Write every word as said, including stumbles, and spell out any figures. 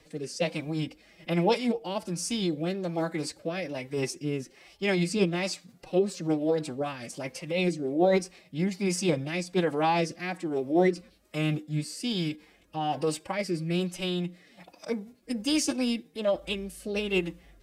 for the second week. And what you often see when the market is quiet like this is, you know, you see a nice post-rewards rise. Like today's rewards, you usually see a nice bit of rise after rewards, and you see uh, those prices maintain a, a decently, you know, inflated